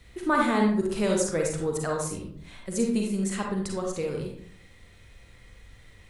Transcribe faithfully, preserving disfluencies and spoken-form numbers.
Lift my hand with careless grace towards Elsie, as if these things happened to us daily.